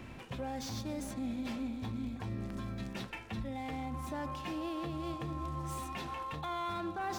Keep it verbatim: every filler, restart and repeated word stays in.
rushes in, plants a kiss on the